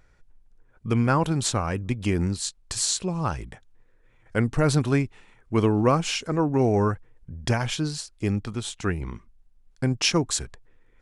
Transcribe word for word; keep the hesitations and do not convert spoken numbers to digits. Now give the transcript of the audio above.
The mountainside begins to slide, and presently, with a rush and a roar, dashes into the stream, and chokes it,